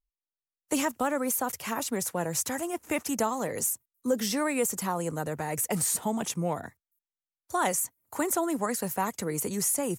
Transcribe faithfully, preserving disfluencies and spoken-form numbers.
They have buttery soft cashmere sweaters starting at fifty dollars, luxurious Italian leather bags, and so much more. Plus, Quince only works with factories that use safe,